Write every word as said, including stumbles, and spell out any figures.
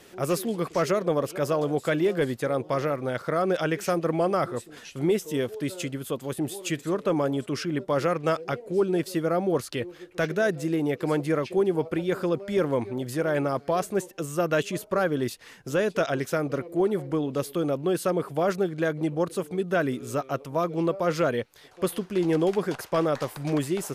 О заслугах Пожарного рассказал его коллега, ветеран пожарной охраны Александр Монахов. Вместе в тысяча девятьсот восемьдесят четвёртом они тушили пожар на Окольной в Североморске. Тогда отделение командира Конева приехало первым. Невзирая на опасность, с задачей справились. За это Александр Конев был удостоен одной из самых важных для огнеборцев медалей за отвагу на пожаре. Поступление новых экспонатов в музей